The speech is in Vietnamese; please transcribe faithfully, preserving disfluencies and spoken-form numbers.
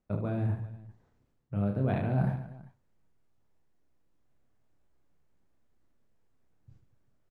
Được ba. Rồi tới bạn đó.